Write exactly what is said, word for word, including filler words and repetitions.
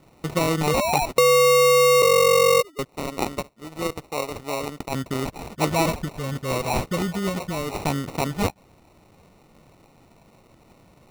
very nice question. A lot of people enjoy that, so we do encourage some, some help.